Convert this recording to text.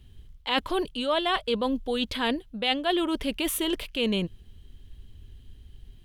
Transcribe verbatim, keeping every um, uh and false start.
এখন ইওলা এবং পৈঠান বেঙ্গালুরু থেকে সিল্ক কেনেন।